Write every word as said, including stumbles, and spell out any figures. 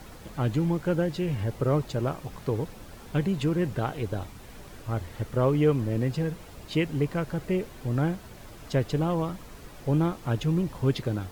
ᱟᱸᱡᱚᱢ ᱟᱠᱟᱫᱟ ᱡᱮ ᱦᱮᱯᱨᱟᱣ ᱪᱟᱞᱟᱜ ᱚᱠᱛᱚ ᱟᱹᱰᱤ ᱡᱳᱨᱮ ᱫᱟᱜ ᱮᱫᱟ ᱟᱨ ᱦᱮᱯᱨᱟᱣᱤᱭᱟᱹ ᱢᱚᱱᱮᱡᱟᱨ ᱪᱮᱫ ᱞᱮᱠᱟ ᱠᱟᱛᱮ ᱚᱱᱟᱭ ᱪᱟᱪᱟᱞᱟᱣᱼᱟ ᱚᱱᱟ ᱟᱸᱡᱚᱢᱤᱧ ᱠᱷᱚᱡ ᱠᱟᱱᱟ ᱾